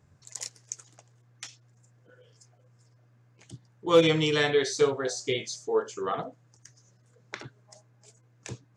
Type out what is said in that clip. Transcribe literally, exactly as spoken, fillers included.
William Nylander, silver skates for Toronto.